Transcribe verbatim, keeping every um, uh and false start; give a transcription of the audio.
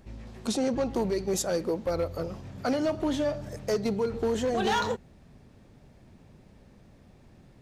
Gusto niyo pong tubig, Miss Aiko, para ano? Ano lang po siya? Edible po siya. Wala ako.